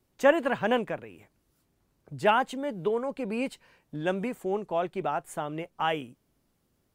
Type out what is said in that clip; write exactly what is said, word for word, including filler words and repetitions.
चरित्र हनन कर रही है। जांच में दोनों के बीच लंबी फोन कॉल की बात सामने आई।